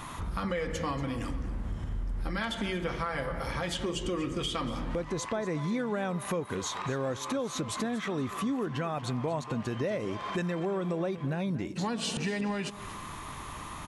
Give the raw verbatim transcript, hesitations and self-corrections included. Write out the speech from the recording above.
I'm Mayor Tom Menino. I'm asking you to hire a high school student this summer. But despite a year-round focus, there are still substantially fewer jobs in Boston today than there were in the late nineties. Once January's